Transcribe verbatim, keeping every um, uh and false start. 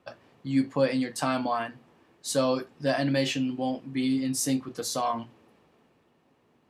you put in your timeline, so the animation won't be in sync with the song.